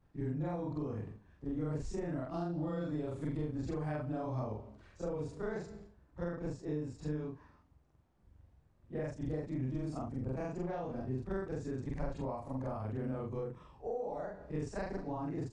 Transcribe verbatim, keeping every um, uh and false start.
You're no good. That you're a sinner, unworthy of forgiveness. You'll have no hope. So his first purpose is to, yes, to get you to do something, but that's irrelevant. His purpose is to cut you off from God. You're no good. Or his second one is